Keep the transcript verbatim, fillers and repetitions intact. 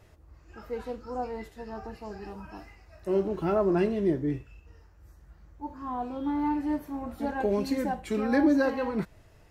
तो फेशियल पूरा वेस्ट हो जाता सौ ग्राम का। तो तुम खाना बनाएंगे नहीं अभी? वो खा लो ना यार, जो फ्रूट जो रखी है कौन सी चूल्हे में जाके बना